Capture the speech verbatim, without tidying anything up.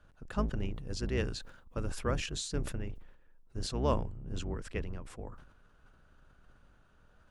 accompanied, as it is, by the Thrush's Symphony. This alone is worth getting up for.